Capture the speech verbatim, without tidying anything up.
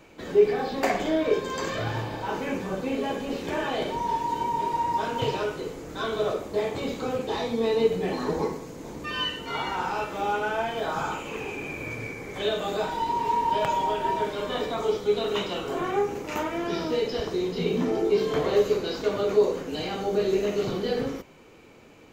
देखा शेठजी, आपले भतीजा किसका है? सांगते सांगते सांग करो. That is called time management. हाँ भाई हाँ. चलो बघा, मेरा मोबाइल रिपेयर करता है, इसका कोई स्पीकर नहीं चल रहा. इससे अच्छा शेठजी इस मोबाइल के कस्टमर को नया मोबाइल लेने को समझा दो.